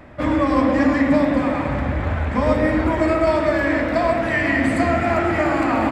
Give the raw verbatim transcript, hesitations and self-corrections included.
Con il numero nove, Tony Sanabria.